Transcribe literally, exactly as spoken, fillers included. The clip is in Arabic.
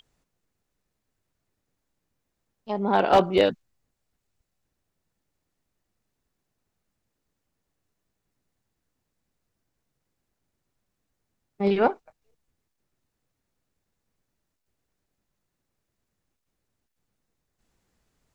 يا نهار ابيض. ايوه.